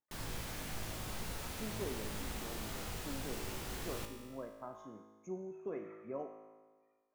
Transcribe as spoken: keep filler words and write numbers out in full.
猪队友之所以猪队友，就是因为他是猪队友。